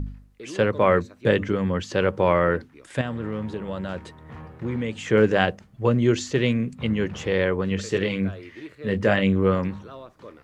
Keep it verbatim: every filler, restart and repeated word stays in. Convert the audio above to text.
set up our bedroom or set up our family rooms and whatnot, we make sure that when you're sitting in your chair, when you're sitting in a dining room,